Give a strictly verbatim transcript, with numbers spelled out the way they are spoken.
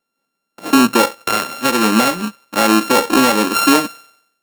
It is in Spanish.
Junto a Herman realizó una versión